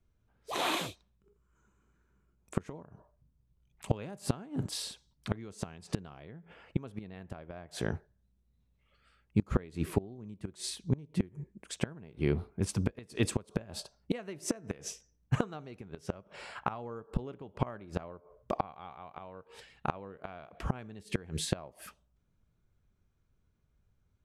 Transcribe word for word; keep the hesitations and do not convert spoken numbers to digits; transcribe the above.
For sure. Well, they had science. Are you a science denier? You must be an anti-vaxxer. You crazy fool. We need to ex we need to exterminate you. It's the it's it's what's best. Yeah, they've said this. I'm not making this up. Our political parties, our our our, our uh, prime minister himself.